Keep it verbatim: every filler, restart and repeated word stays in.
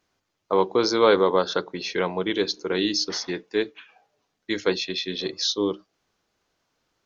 Abakozi bayo babasha kwishyura muri resitora y'iyi sosiyete bifashishije isura.